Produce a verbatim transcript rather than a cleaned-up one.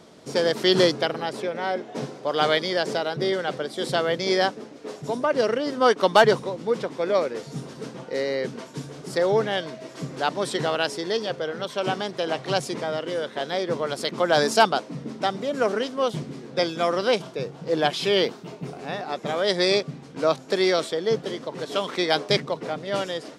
Ese desfile internacional por la avenida Sarandí, una preciosa avenida, con varios ritmos y con varios, muchos colores. Eh, se unen la música brasileña, pero no solamente la clásica de Río de Janeiro con las escuelas de samba, también los ritmos del nordeste, el axé, eh, a través de los tríos eléctricos, que son gigantescos camiones